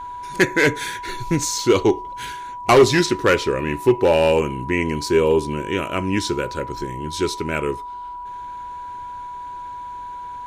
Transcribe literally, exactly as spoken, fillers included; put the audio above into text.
So I was used to pressure. I mean, football and being in sales, and you know, I'm used to that type of thing. It's just a matter of